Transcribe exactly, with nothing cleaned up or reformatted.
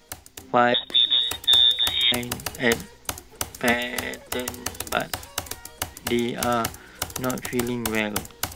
find and pattern, but they are not feeling well.